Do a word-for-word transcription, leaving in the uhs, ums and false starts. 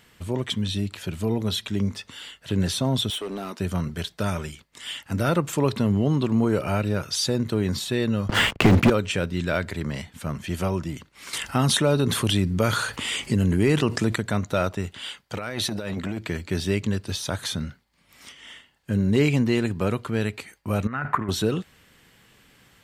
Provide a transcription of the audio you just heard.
volksmuziek. Vervolgens klinkt Renaissance-sonate van Bertali. En daarop volgt een wondermooie aria Sento in seno che in pioggia di lagrime van Vivaldi. Aansluitend voorziet Bach in een wereldlijke kantate Preise dein Glücke, gezegnete Sachsen. Een negendelig barokwerk waarna Crousel